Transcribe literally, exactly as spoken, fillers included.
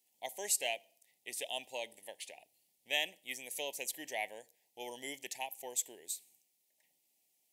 Our first step is to unplug the Werkstatt. Then, using the Phillips head screwdriver, we'll remove the top four screws.